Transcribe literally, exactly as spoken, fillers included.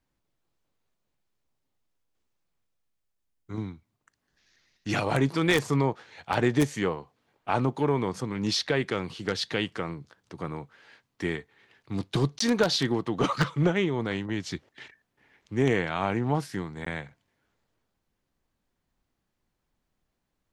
うん。いや、割とね、その、あれですよ。あの頃のその西海岸、東海岸とかのって、もうどっちが仕事がないようなイメージ、ねえ、ありますよね。